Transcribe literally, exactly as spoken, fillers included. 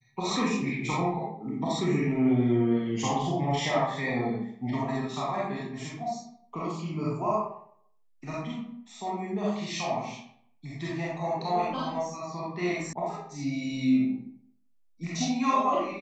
Lorsque je, je rencontre- lorsque je, me- je retrouve mon chien après euh, une journée de travail, mais, mais je pense que lorsqu'il me voit, il a toute son humeur qui change. Il devient content, il commence à sauter. En fait, il, il En t'ignore, fait,